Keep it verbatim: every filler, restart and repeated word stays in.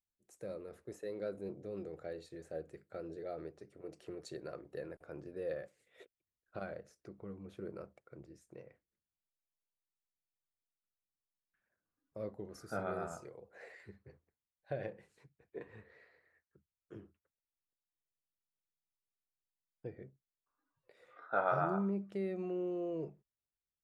ちょっとあの伏線がぜどんどん回収されていく感じがめっちゃ気持ち、気持ちいいなみたいな感じで、はい、ちょっとこれ面白いなって感じですね。あ、これおすすめですあよ。はい。はいはい。アニあ、あメ系も